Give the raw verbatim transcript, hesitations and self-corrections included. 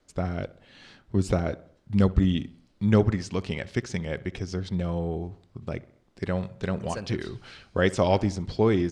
that was that nobody nobody's looking at fixing it because there's no like they don't they don't want Incentives. to, right? So all these employees